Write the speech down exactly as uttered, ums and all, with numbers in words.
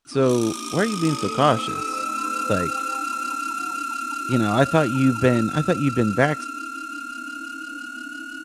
So, why are you being so cautious? Like, you know, I thought you've been I thought you've been vac